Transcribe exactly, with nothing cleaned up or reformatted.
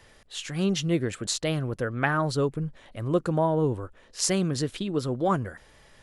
Strange niggers would stand with their mouths open and look him all over, same as if he was a wonder.